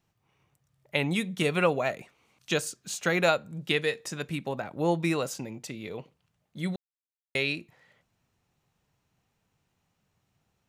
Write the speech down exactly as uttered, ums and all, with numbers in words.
and you give it away. Just straight up give it to the people that will be listening to you. You will create